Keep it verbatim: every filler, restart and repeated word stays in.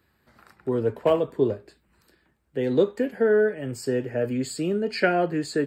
were the Qualipulette. They looked at her and said, "Have you seen the child who said